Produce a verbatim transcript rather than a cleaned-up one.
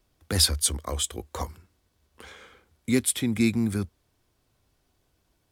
besser zum Ausdruck kommen. Jetzt hingegen wird